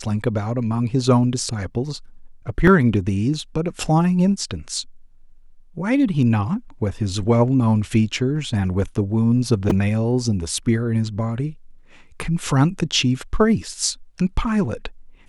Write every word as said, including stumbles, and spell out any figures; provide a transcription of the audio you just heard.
slink about among his own disciples, appearing to these but at flying instants. Why did he not, with his well-known features and with the wounds of the nails and the spear in his body, confront the chief priests and Pilate,